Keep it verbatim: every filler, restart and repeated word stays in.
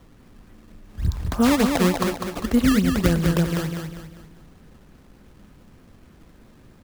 Клава Кока, бери меня пьяную домой.